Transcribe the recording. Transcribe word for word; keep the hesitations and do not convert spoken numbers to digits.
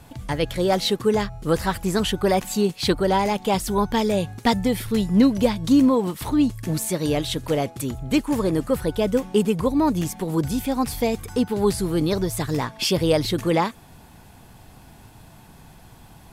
Avec Réal Chocolat, votre artisan chocolatier, chocolat à la casse ou en palais, pâte de fruits, nougat, guimauve, fruits ou céréales chocolatées. Découvrez nos coffrets cadeaux et des gourmandises pour vos différentes fêtes et pour vos souvenirs de Sarlat. Chez Réal Chocolat,